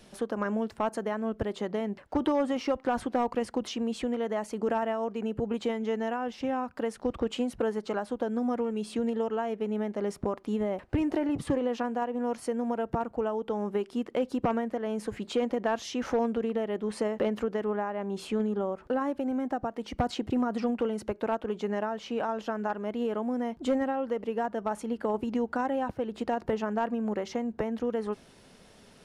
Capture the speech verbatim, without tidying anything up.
la sută mai mult față de anul precedent. Cu douăzeci și opt la sută au crescut și misiunile de asigurare a ordinii publice în general și a crescut cu cincisprezece la sută numărul misiunilor la evenimentele sportive. Printre lipsurile jandarmilor se numără parcul auto învechit, echipamentele insuficiente, dar și fondurile reduse pentru derularea misiunilor. La eveniment a participat și prim adjunctul Inspectoratului General și al Jandarmeriei Române, generalul de brigadă Vasilică Ovidiu, care i-a felicitat pe jandarmii mureșeni pentru rezultate.